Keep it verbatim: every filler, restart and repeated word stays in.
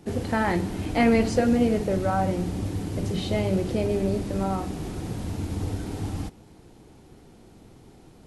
At the time. And we have so many that they're rotting. It's a shame. We can't even eat them all.